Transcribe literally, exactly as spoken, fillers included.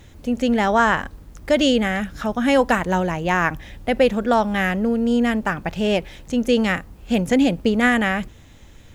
จริงๆแล้วอ่ะก็ดีนะเขาก็ให้โอกาสเราหลายอย่างได้ไปทดลองงานนู่นนี่นั่นต่างประเทศจริงๆอ่ะเห็นฉันเห็นปีหน้านะ